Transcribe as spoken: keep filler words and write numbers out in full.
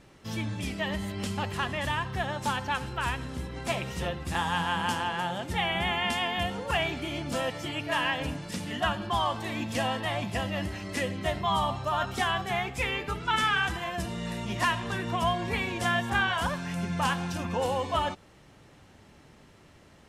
신비드스 카메라 그바장만 액션타는 왜 힘을지가 이런 모두 견해 형은 근데 못 버텨내 그것만은 이 학물 공이라서 힘 박주고 버